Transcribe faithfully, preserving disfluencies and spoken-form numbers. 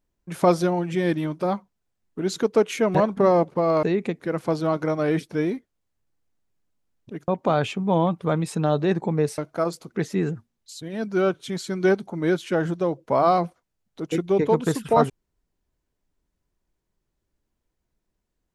de fazer um dinheirinho, tá? Por isso que eu tô te É chamando pra, pra... isso aí que Queira fazer uma grana extra aí. Tem que- opa, acho bom. Tu vai me ensinar desde o começo. Caso tu... Precisa. Sim, eu te ensino desde o começo, te ajuda a upar. Eu O te que, dou que que eu todo o preciso suporte. fazer?